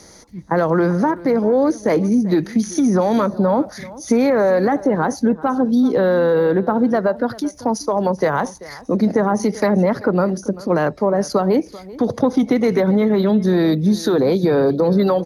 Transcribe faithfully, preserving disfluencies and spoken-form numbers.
Alors le Vapéro, ça existe depuis six ans maintenant. C'est euh, la terrasse, le parvis, euh, le parvis de la vapeur qui se transforme en terrasse. Donc une terrasse éphémère comme pour la pour la soirée, pour profiter des derniers rayons de, du soleil euh, dans une ambiance